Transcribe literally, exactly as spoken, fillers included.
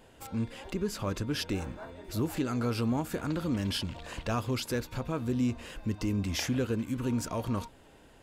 die bis heute bestehen. So viel Engagement für andere Menschen. Da huscht selbst Papa Willi, mit dem die Schülerin übrigens auch noch